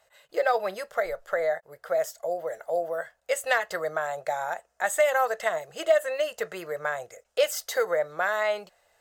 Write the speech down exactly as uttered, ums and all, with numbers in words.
You know, when you pray a prayer request over and over, it's not to remind God. I say it all the time. He doesn't need to be reminded. It's to remind